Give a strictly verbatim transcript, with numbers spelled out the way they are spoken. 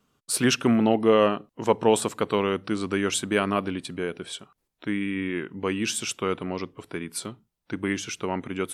слишком много вопросов, которые ты задаешь себе, а надо ли тебе это все. Ты боишься, что это может повториться. Ты боишься, что вам придется